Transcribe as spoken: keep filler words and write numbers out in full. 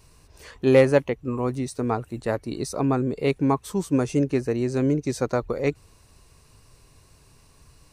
Laser technology इस्तेमाल की जाती है। इस अमल में एक मखसूस मशीन के ज़रिए ज़मीन की सतह को एक